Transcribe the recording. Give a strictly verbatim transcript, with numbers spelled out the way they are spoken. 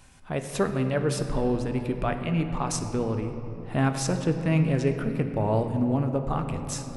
I had certainly never supposed that he could by any possibility have such a thing as a cricket ball in one of the pockets.